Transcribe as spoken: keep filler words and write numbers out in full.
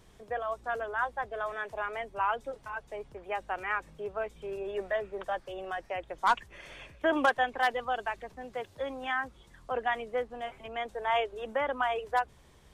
de la o sală la alta, de la un antrenament la altul, asta este viața mea activă și iubesc din toată inima ceea ce fac. Sâmbătă, într-adevăr, dacă sunteți în Iași, organizez un eveniment în aer liber, mai exact